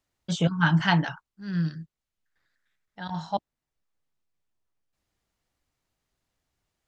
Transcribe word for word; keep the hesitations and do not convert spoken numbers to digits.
循环看的，嗯，然后